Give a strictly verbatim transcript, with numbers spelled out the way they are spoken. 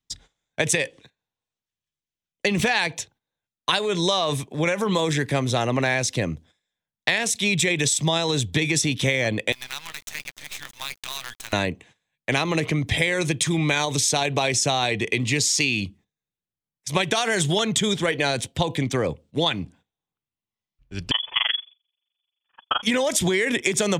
That's it. In fact, I would love, whenever Mosier comes on, I'm going to ask him, ask E J to smile as big as he can, and then I'm going to take a picture of my daughter tonight, and I'm going to compare the two mouths side by side and just see. Because my daughter has one tooth right now that's poking through. One. You know what's weird? It's on the